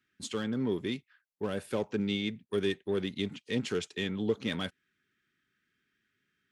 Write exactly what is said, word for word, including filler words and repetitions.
during the movie where I felt the need or the or the in- interest in looking at my